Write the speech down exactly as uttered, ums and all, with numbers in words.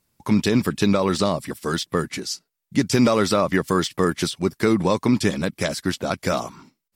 Welcome ten for ten dollars off your first purchase. Get ten dollars off your first purchase with code welcome ten at caskers dot com.